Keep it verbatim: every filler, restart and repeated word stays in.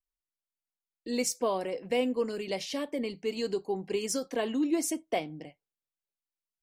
Le spore vengono rilasciate nel periodo compreso tra luglio e settembre.